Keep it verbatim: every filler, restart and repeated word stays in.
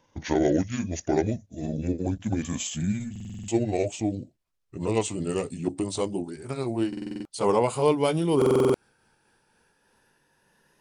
Chava, oye, nos paramos un momento y me dice, sí, es a un Oxxo, en una gasolinera, y yo pensando, verga, güey, se habrá bajado al baño y lo de...